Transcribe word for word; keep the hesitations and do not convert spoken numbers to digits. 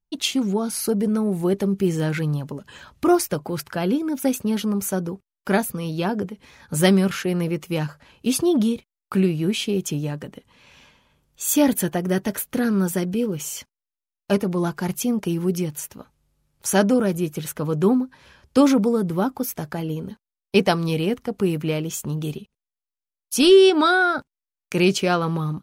Ничего особенного в этом пейзаже не было. Просто куст калины в заснеженном саду, красные ягоды, замерзшие на ветвях, и снегирь, клюющий эти ягоды. Сердце тогда так странно забилось. Это была картинка его детства. В саду родительского дома тоже было два куста калины, и там нередко появлялись снегири. «Тима!» — кричала мама.